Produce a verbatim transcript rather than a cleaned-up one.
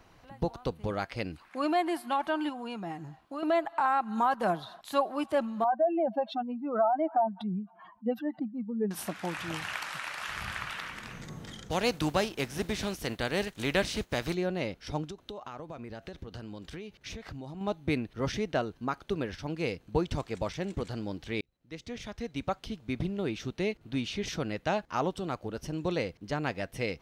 বক্তব্য রাখেন। Women is not only women. Women are mothers. So with a motherly affection, if you run a country, definitely people will support you. পরে Dubai exhibition সেন্টারের leadership প্যাভিলিয়নে সংযুক্ত আরব আমিরাতের প্রধানমন্ত্রী শেখ মোহাম্মদ বিন রশিদ আল মাকতুমের সঙ্গে বৈঠকে বসেন প্রধানমন্ত্রী। দেশটির সাথে দ্বিপাক্ষিক বিভিন্ন ইস্যুতে দুই শীর্ষ নেতা আলোচনা করেছেন বলে জানা গেছে।